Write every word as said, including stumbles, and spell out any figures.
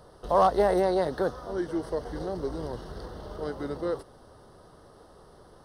All right, yeah, yeah, yeah, good. I need your fucking number, don't I? I ain't been a bit.